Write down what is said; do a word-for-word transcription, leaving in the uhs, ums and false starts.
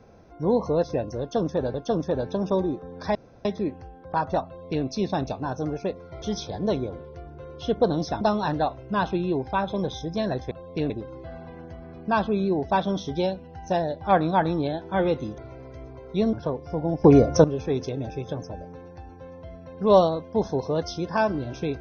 如何选择正确的正确的征收率开具发票并计算缴纳增值税之前的业务，是不能想当按照纳税义务发生的时间来确定。纳税义务发生时间在二零二零年二月底应受复工复业增值税减免税政策的，若不符合其他免税